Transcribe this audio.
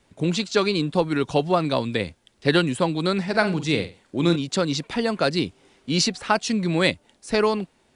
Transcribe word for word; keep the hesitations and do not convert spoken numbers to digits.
공식적인 인터뷰를 거부한 가운데 대전 유성구는 해당 부지에 오는 이천이십팔 년까지 이십사 층 규모의 새로운